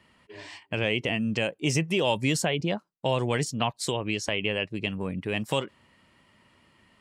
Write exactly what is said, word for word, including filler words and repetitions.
yeah. right? And uh, is it the obvious idea, or what is not so obvious idea that we can go into? And for